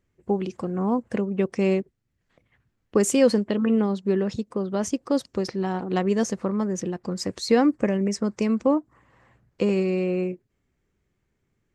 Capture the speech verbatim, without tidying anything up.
público, ¿no? Creo yo que, pues sí, o sea, en términos biológicos básicos, pues la, la vida se forma desde la concepción, pero al mismo tiempo, eh,